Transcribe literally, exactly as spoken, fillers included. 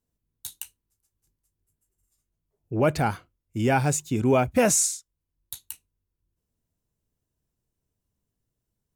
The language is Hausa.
Wata ya haske ruwa fes.